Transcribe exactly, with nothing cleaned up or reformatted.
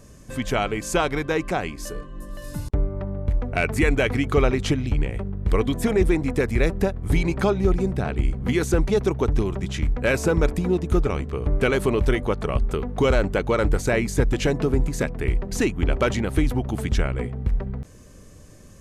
Ufficiale Sagre dai Cais. Azienda agricola Le Celline. Produzione e vendita diretta vini Colli Orientali. Via San Pietro quattordici a San Martino di Codroipo. Telefono tre quattro otto quaranta quarantasei settecentoventisette. Segui la pagina Facebook ufficiale.